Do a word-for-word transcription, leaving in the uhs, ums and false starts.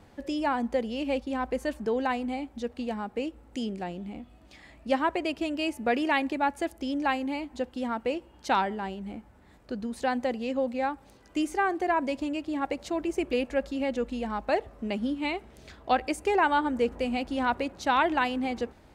या अंतर ये है कि यहाँ पे सिर्फ दो लाइन है जबकि यहाँ पे तीन लाइन है। यहाँ पे देखेंगे इस बड़ी लाइन के बाद सिर्फ तीन लाइन है जबकि यहाँ पे चार लाइन है, तो दूसरा अंतर ये हो गया। तीसरा अंतर आप देखेंगे कि यहाँ पे एक छोटी सी प्लेट रखी है जो कि यहाँ पर नहीं है, और इसके अलावा हम देखते हैं कि यहाँ पे चार लाइन है जब